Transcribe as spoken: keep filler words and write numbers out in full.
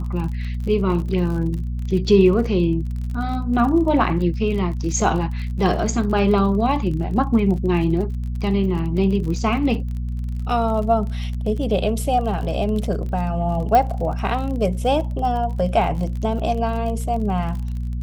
hoặc là đi vào giờ chiều chiều á thì nó nóng, với lại nhiều khi là chị sợ là đợi ở sân bay lâu quá thì lại mất nguyên một ngày nữa, cho nên là nên đi buổi sáng đi. Ờ, vâng, thế thì để em xem nào, để em thử vào web của hãng Vietjet à, với cả Vietnam Airlines xem là